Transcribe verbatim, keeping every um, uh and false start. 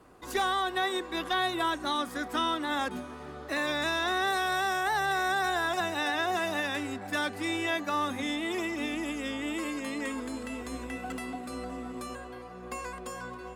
جانی به غیر از آستانت ای تکیه گاهی